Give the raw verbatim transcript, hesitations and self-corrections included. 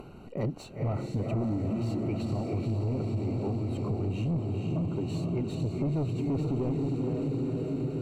Alt var naturligvis ekstraordinært ved årets Corrigi, Frankrigs ældste friluftsfestival.